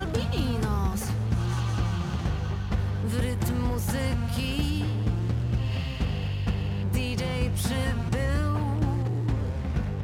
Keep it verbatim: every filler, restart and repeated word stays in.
I nos w rytm muzyki D J przybył.